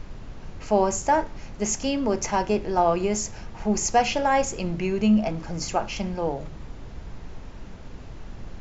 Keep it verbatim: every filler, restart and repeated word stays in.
for a start the scheme will target lawyers who specialise in building and construction law